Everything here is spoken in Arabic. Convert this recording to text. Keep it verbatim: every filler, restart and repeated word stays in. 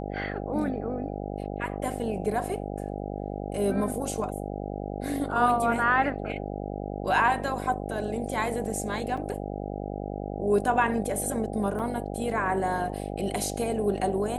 قولي قولي. حتى في الجرافيك آه، ما مم. فيهوش وقف. هو انت اه انا ماسكه عارفة. اللاب وقاعده وحاطه اللي انت عايزه تسمعيه جنبك، وطبعا انت اساسا متمرنه كتير على الاشكال والالوان